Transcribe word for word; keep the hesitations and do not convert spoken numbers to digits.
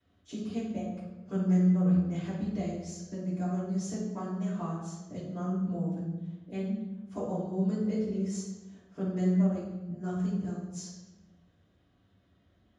She came back, remembering the happy days when the governess had won their hearts at Mount Morven, and, for a moment at least, remembering nothing else.